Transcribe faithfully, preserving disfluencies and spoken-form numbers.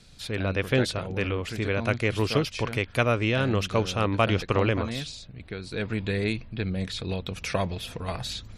en la defensa de los ciberataques rusos porque cada día nos causan varios problemas.